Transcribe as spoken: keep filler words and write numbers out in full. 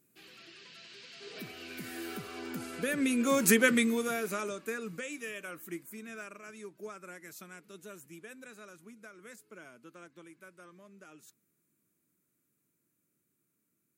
Benvinguts i benvingudes a l'Hotel Vader, el Fricfine de Ràdio quatre, que sona tots els divendres a les vuit del vespre. Tota l'actualitat del món dels